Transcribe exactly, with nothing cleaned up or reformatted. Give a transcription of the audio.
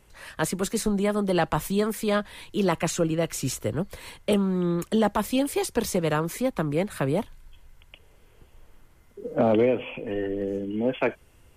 Así pues que es un día donde la paciencia y la casualidad existen, ¿no? Eh, ¿La paciencia es perseverancia también, Javier? A ver, eh, no es